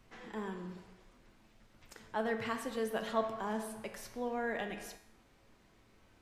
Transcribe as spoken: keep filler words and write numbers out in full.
Um, other passages that help us explore and explore